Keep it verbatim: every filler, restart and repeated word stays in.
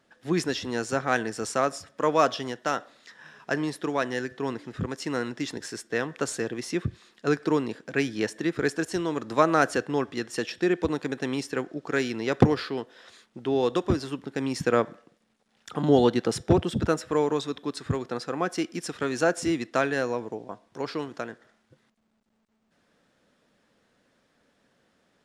визначення загальних засад, впровадження та адміністрування електронних інформаційно-аналітичних систем та сервісів, електронних реєстрів, реєстраційний номер дванадцять нуль п'ятдесят чотири, поданий Кабінетом міністрів України. Я прошу до доповіді заступника міністра молоді та спорту з питань цифрового розвитку, цифрових трансформацій і цифровізації Віталія Лаврова. Прошу, Віталій.